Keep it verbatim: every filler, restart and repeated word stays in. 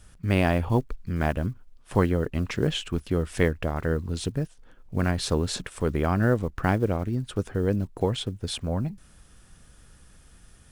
May I hope, madam, for your interest with your fair daughter Elizabeth, when I solicit for the honor of a private audience with her in the course of this morning?"